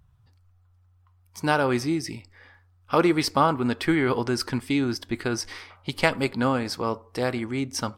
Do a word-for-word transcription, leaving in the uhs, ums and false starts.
It's not always easy. How do you respond when the two-year-old is confused because he can't make noise while Daddy reads something?